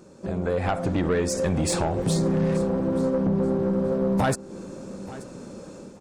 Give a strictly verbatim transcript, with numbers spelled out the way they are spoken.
And they have to be raised in these homes.